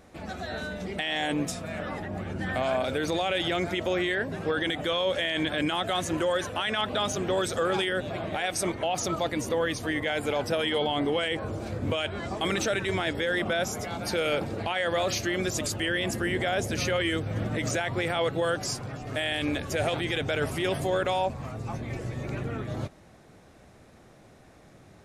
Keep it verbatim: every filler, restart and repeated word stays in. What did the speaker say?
And uh, there's a lot of young people here. We're going to go and, and knock on some doors. I knocked on some doors earlier. I have some awesome fucking stories for you guys that I'll tell you along the way. But I'm going to try to do my very best to I R L stream this experience for you guys to show you exactly how it works and to help you get a better feel for it all.